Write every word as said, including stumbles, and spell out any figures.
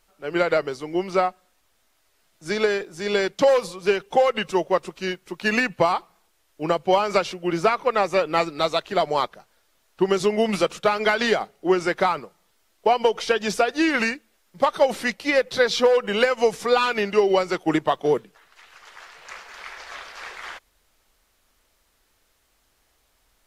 na Millard amezungumza, zile zile tozo, zile kodi tulikuwa tuki, tukilipa unapoanza shughuli zako na za, na, na za kila mwaka. Tumezungumza tutaangalia uwezekano kwamba ukishajisajili mpaka ufikie threshold level fulani ndio uanze kulipa kodi.